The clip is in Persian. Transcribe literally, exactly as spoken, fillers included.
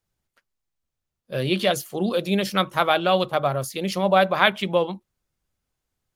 یکی از فروع دینشون هم تولا و تبرسی، یعنی شما باید با هر کی با